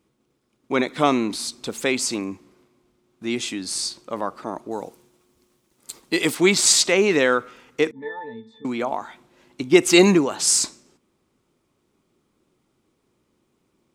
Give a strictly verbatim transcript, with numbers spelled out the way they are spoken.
when it comes to facing the issues of our current world. If we stay there, it marinates who we are. It gets into us.